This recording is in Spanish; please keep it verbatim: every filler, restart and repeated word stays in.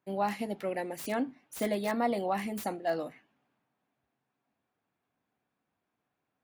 lenguaje de programación se le llama lenguaje ensamblador.